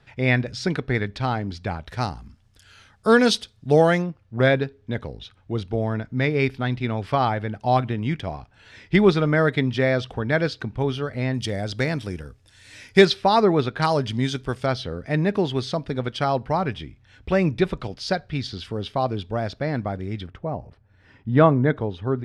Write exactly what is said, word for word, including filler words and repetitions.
and syncopated times dot com. Ernest Loring Red Nichols was born May eighth, nineteen oh five in Ogden, Utah. He was an American jazz cornetist, composer, and jazz band leader. His father was a college music professor, and Nichols was something of a child prodigy, playing difficult set pieces for his father's brass band by the age of twelve. Young Nichols heard